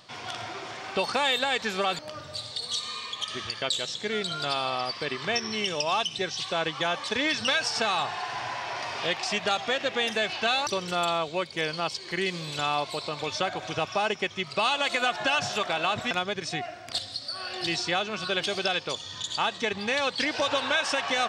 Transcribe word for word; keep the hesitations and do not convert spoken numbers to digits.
Το highlight της βραδιάς. Δείχνει κάποια screen, να περιμένει. Ο Άντγκερ σουτάρει για τρεις μέσα. εξήντα πέντε πενήντα επτά. Τον Walker, ένα screen από τον Πολσάκοφ που θα πάρει και την μπάλα και θα φτάσει στο καλάθι. Αναμέτρηση. Πλησιάζουμε στο τελευταίο πεντάλεπτο. Άντγκερ, νέο τρίποντο μέσα και